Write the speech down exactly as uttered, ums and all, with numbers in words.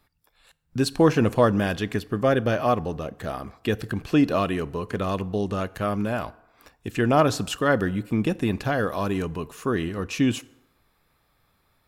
This portion of Hard Magic is provided by Audible dot com. Get the complete audiobook at Audible dot com now. If you're not a subscriber, you can get the entire audiobook free or choose